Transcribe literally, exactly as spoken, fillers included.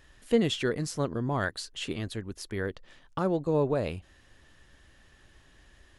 "Finished your insolent remarks," she answered with spirit. "I will go away."